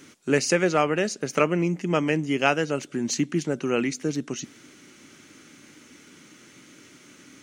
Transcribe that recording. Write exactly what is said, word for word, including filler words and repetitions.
Les seves obres es troben íntimament lligades als principis naturalistes i positivistes.